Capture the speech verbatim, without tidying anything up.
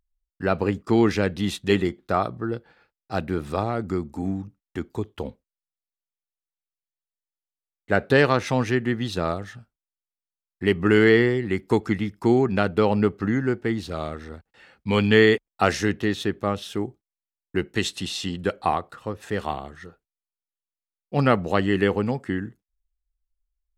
L'abricot jadis délectable a de vagues goûts de coton. La terre a changé de visage. Les bleuets, les coquelicots n'adornent plus le paysage. Monet a jeté ses pinceaux. Le pesticide âcre fait rage. On a broyé les renoncules.